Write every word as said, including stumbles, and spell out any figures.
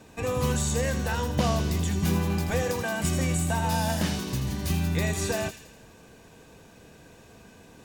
Scenda un po' più giù per una svista che c'è.